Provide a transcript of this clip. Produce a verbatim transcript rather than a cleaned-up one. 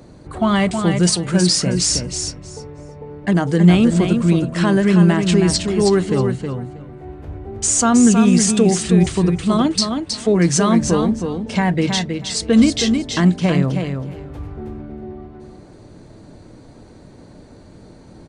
Required for this process. Another name for the green coloring matter is chlorophyll. Some leaves store food for the plant, for example, cabbage, spinach, and kale.